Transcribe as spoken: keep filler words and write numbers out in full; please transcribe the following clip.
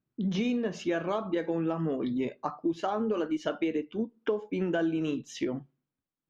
Jin si arrabbia con la moglie, accusandola di sapere tutto fin dall'inizio.